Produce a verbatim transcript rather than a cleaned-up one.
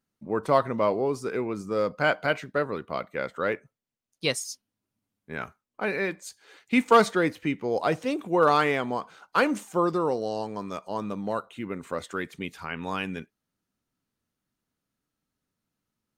we're talking about, what was the, it was the Pat Patrick Beverly podcast, right? Yes. Yeah. I, it's, he frustrates people. I think where I am, I'm further along on the, on the Mark Cuban frustrates me timeline than